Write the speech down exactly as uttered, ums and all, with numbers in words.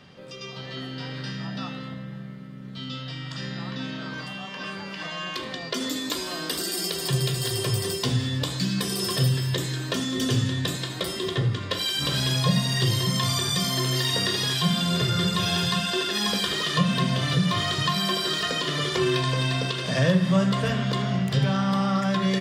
वतन प्यारे